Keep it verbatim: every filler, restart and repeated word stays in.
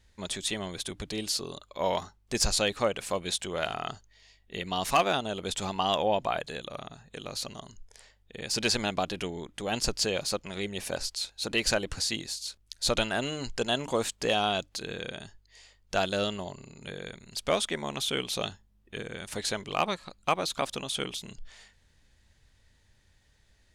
femogtyve timer, hvis du er på deltid, og det tager så ikke højde for, hvis du er øh, meget fraværende, eller hvis du har meget overarbejde, eller, eller sådan noget. Øh, så det er simpelthen bare det, du, du er ansat til, og så er den rimelig fast. Så det er ikke særlig præcist. Så den anden, den anden grøft, det er, at øh, der er lavet nogle øh, spørgeskemaundersøgelser, øh, for eksempel arbejdskraftundersøgelsen,